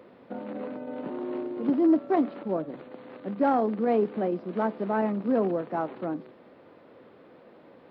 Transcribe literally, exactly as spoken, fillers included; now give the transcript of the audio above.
It was in the French Quarter, a dull, gray place with lots of iron grill work out front.